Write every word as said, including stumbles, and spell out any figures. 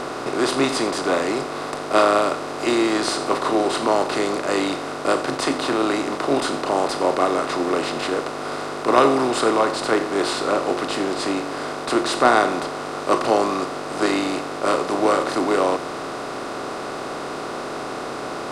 This meeting today uh, is, of course, marking a, a particularly important part of our bilateral relationship, but I would also like to take this uh, opportunity to expand upon the, uh, the work that we are